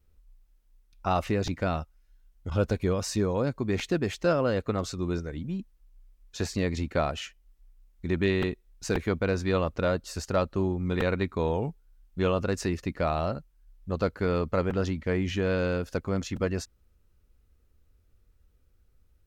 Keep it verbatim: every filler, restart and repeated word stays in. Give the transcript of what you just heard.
A Afia říká, no hele, tak jo, asi jo, jako běžte, běžte, ale jako nám se to vůbec nelíbí. Přesně jak říkáš. Kdyby Sergio Pérez vyjel na trať se ztrátou miliardy kol, vyjel na trať safety car, no tak pravidla říkají, že v takovém případě